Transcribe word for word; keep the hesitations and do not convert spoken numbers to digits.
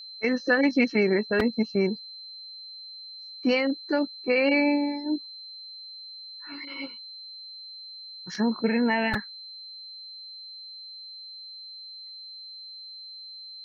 Está difícil, está difícil. Siento que no se me ocurre nada.